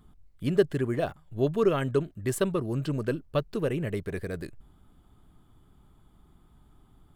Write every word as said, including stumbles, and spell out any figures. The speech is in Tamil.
இந்தத் திருவிழா ஒவ்வொரு ஆண்டும் டிசம்பர் ஒன்று முதல் பத்து வரை நடைபெறுகிறது.